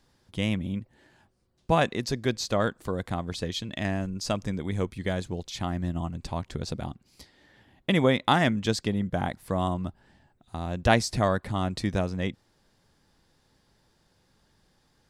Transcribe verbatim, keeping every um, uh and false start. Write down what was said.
gaming. But it's a good start for a conversation and something that we hope you guys will chime in on and talk to us about. Anyway, I am just getting back from uh, Dice Tower Con two thousand eight.